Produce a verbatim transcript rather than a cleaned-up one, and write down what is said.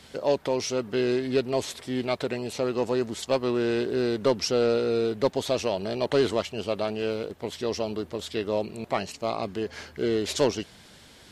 o to, żeby jednostki na terenie całego województwa były dobrze doposażone. No to jest właśnie zadanie polskiego rządu i polskiego państwa, aby stworzyć